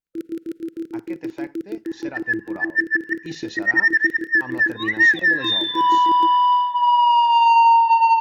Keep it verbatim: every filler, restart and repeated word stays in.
Aquest efecte serà temporal i cessarà amb la terminació de les obres.